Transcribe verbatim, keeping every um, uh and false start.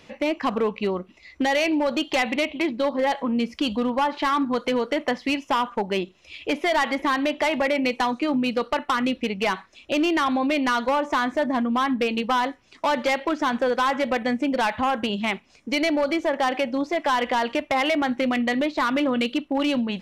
खबरों की ओर। Narendra Modi cabinet list दो हज़ार उन्नीस की गुरुवार शाम होते होते तस्वीर साफ हो गई। इससे राजस्थान में कई बड़े नेताओं की उम्मीदों पर पानी फिर गया। इन्हीं नामों में नागौर सांसद हनुमान बेनीवाल और जयपुर सांसद राज्यवर्धन सिंह राठौर भी हैं, जिन्हें मोदी सरकार के दूसरे कार्यकाल के पहले मंत्रिमंडल में शामिल होने की पूरी उम्मीद